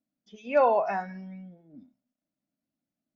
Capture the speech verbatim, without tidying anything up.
che io ehm,